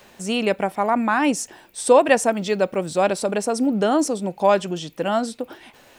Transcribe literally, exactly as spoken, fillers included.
Brasília para falar mais sobre essa medida provisória, sobre essas mudanças no Código de Trânsito.